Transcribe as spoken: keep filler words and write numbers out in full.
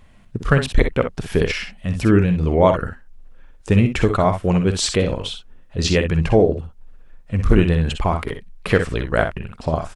The prince picked up the fish and threw it into the water. Then he took off one of its scales, as he had been told, and put it in his pocket, carefully wrapped in a cloth.